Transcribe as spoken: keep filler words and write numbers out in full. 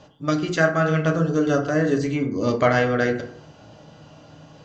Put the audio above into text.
बाकी चार पाँच घंटा तो निकल जाता है, जैसे कि पढ़ाई वढ़ाई कर